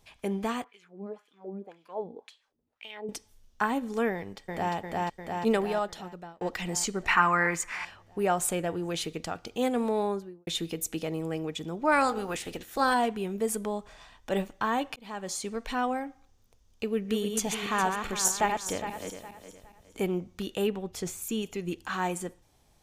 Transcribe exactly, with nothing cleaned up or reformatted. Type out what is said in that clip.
And that is worth more than gold. And I've learned that, that, that you know, we all talk about what kind of superpowers. We all say that we wish we could talk to animals. We wish we could speak any language in the world. We wish we could fly, be invisible. But if I could have a superpower, it would be to have perspective and be able to see through the eyes of